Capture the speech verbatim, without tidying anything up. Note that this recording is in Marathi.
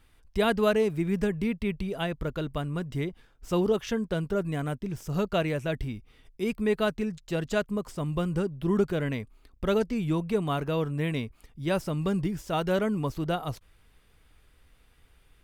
त्याद्वारे विविध डीटीटीआय प्रकल्पांमध्ये संरक्षण तंत्रज्ञानातील सहकार्यासाठी एकमेकातील चर्चात्मक संबंध दृढ करणे, प्रगती योग्य मार्गावर नेणे यासंबंधी साधारण मसुदा अस